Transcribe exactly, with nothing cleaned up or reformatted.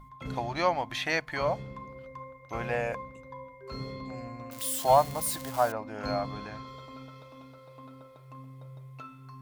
kavuruyor mu? Bir şey yapıyor. Böyle hmm, soğan nasıl bir hal alıyor ya böyle.